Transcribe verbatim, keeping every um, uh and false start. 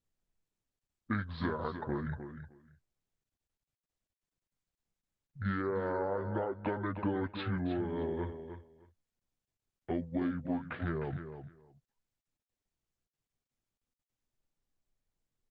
Exactly. Yeah, I'm not gonna go to a, a labor camp.